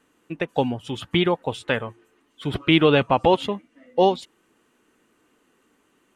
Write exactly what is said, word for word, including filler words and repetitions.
como suspiro costero, suspiro de paposo o